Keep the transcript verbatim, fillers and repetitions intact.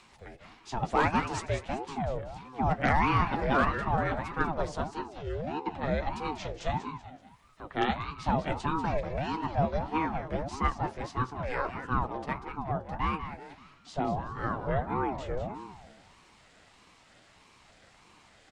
So if I get to speaking to you are very accurate, or if it's probably something you need to pay attention to. Okay? So it's only me in the building here. We've been set with this hopefully out with all the technical work today. So we're going to